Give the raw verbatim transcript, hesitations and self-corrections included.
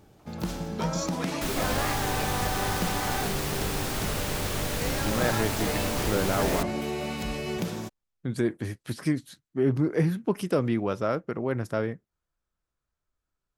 No voy a decir lo del agua. Sí, pues que es, es un poquito ambigua, ¿sabes? Pero bueno, está bien.